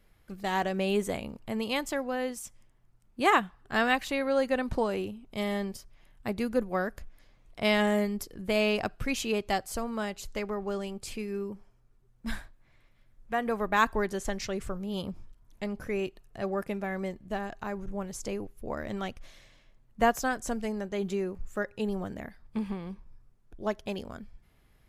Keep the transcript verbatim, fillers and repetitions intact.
that amazing? And the answer was, yeah, I'm actually a really good employee and I do good work. And they appreciate that so much, they were willing to bend over backwards essentially for me and create a work environment that I would want to stay for. And like, that's not something that they do for anyone there. Mm-hmm. Like anyone.